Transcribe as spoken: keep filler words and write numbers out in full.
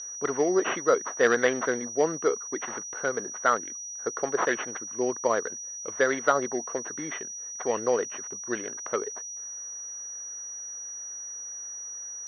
But of all that she wrote, there remains only one book which is of permanent value, her Conversations with Lord Byron, a very valuable contribution to our knowledge of the brilliant poet.